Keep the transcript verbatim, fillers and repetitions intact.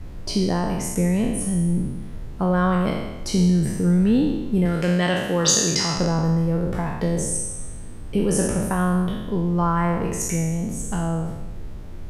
to that experience and allowing it to move through me. You know, the metaphors that we talk about in the yoga practice, it was a profound live experience of